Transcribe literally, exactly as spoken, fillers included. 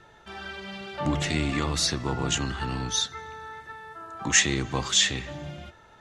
بوته یاس بابا جون هنوز گوشه باغچه